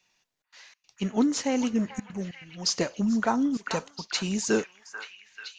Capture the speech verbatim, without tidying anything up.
In unzähligen Übungen muss der Umgang mit der Prothese